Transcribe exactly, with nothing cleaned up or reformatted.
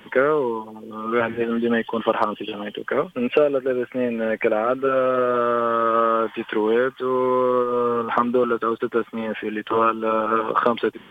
كاو يعني ديما يكون فرحان في جامعته كاو ان شاء الله ثلاث سنين كالعاده تترويت والحمد لله تعود ست سنين في ليتوال خمسه